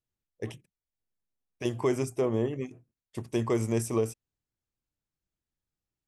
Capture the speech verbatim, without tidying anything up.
É que tem coisas também, né? Tipo, tem coisas nesse lance.